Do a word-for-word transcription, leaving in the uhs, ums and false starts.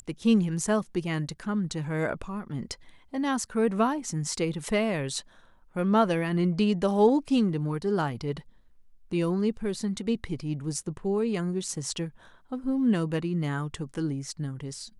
The king himself began to come to her apartment and ask her advice in state affairs. Her mother, and indeed the whole kingdom, were delighted. The only person to be pitied was the poor younger sister, of whom nobody now took the least notice.